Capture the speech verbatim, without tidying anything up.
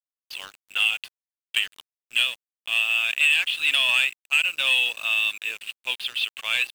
are not favorable. No. Uh, and actually, you know, I, I don't know um, if folks are surprised